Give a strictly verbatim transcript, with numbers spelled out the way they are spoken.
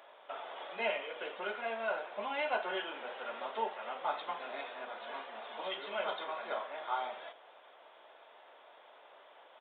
ね、やっぱりこれくらいはこの絵が撮れるんだったら待とうかな。待ちますね。待ちます。この一枚待ちますよ。はい。